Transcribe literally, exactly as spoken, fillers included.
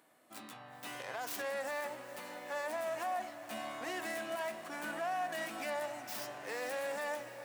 And I say, hey, hey, hey, living like we're renegades. Hey, hey.